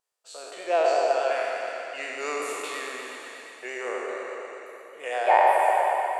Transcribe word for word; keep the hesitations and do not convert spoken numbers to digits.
So in two thousand nine, you moved to New York. Yeah. Yes.